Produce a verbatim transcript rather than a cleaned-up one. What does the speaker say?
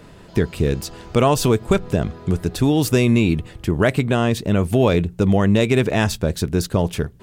their kids, but also equip them with the tools they need to recognize and avoid the more negative aspects of this culture.